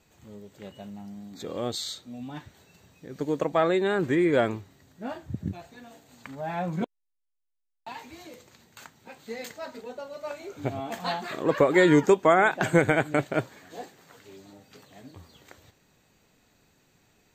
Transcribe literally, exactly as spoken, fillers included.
Kegiatan nang jos ngomah. Ya tuku terpalinya ndi, Kang? Nah, wah, bro. Iki adek kok dipoto-foto iki. Lebokke YouTube, Pak.